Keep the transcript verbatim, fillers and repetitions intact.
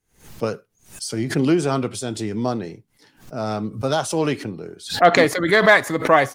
But so you can lose one hundred percent of your money, um, but that's all you can lose. Okay, so we go back to the price.